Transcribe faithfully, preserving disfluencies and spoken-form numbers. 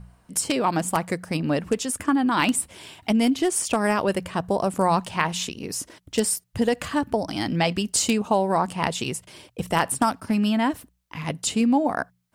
too, almost like a cream would, which is kind of nice. And then just start out with a couple of raw cashews. Just put a couple in, maybe two whole raw cashews. If that's not creamy enough, add two more.